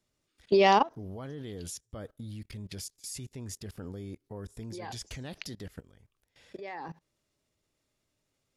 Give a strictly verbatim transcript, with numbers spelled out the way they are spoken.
Yeah. what it is, but you can just see things differently, or things are just Yes. connected differently. Yeah.